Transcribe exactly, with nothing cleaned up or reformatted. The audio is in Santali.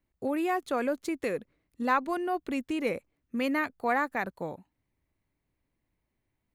ᱳᱲᱤᱭᱟ ᱪᱚᱞᱚᱛ ᱪᱤᱛᱟᱹᱨ ᱞᱟᱵᱚᱱᱭᱚ ᱯᱨᱤᱛᱤ ᱨᱮ ᱢᱮᱱᱟᱜ ᱠᱚᱲᱟᱠᱟᱨ ᱠᱚ᱾